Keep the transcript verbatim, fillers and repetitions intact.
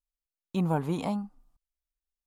Involvering